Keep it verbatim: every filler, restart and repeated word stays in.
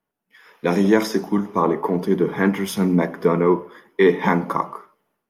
La rivière s'écoule par les comtés de Henderson, McDonough et Hancock.